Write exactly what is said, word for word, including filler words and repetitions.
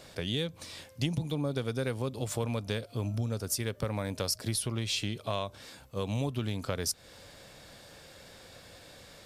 E, din punctul meu de vedere, văd o formă de îmbunătățire permanentă a scrisului și a modului în care